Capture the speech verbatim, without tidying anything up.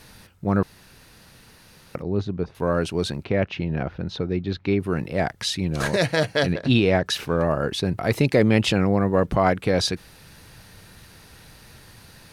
one of Elizabeth Ferrars wasn't catchy enough, and so they just gave her an X, you know, an E X Ferrars. And I think I mentioned on one of our podcasts